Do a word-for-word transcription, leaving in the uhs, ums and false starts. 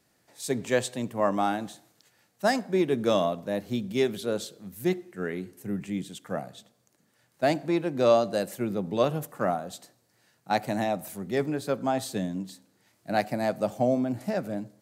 suggesting to our minds, thank be to God that He gives us victory through Jesus Christ. Thank be to God that through the blood of Christ, I can have the forgiveness of my sins, and I can have the home in heaven